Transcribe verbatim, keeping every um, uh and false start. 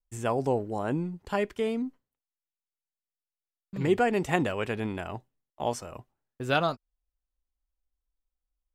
Zelda one type game. Hmm. Made by Nintendo, which I didn't know. Also, is that on?